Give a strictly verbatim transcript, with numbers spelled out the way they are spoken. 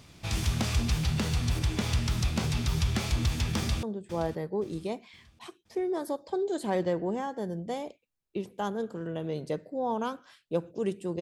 도 좋아야 되고 이게 확 풀면서 턴도 잘 되고 해야 되는데 일단은 그러려면 이제 코어랑 옆구리 쪽에